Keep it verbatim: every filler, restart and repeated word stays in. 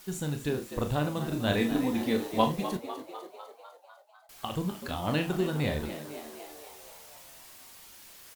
Senate പ്രധാനമന്ത്രി നരേന്ദ്രമോദിക്ക് വമ്പിച്ച അതൊന്ന് കാണേണ്ടത് തന്നെയായിരുന്നു.